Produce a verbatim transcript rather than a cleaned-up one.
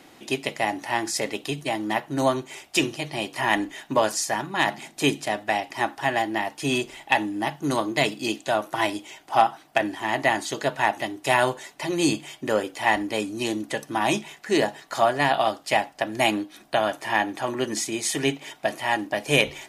กิจการทางเศรษฐกิจอย่างหนักหน่วงจึงเฮ็ดให้ท่านบ่สามารถที่จะแบกรับภาระหน้าที่อันหนักหน่วงได้อีกต่อไปเพราะปัญหาด้านสุขภาพดังกล่าวทั้งนี้โดยท่านได้ยื่นจดหมายเพื่อขอลาออกจากตำแหน่งต่อท่านทองรุ่นศรีสุฤทธิ์ประธานประเทศ